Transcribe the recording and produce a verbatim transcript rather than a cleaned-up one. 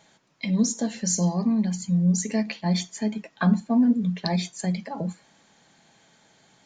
Er muss dafür sorgen, dass die Musiker gleichzeitig anfangen und gleichzeitig aufhören.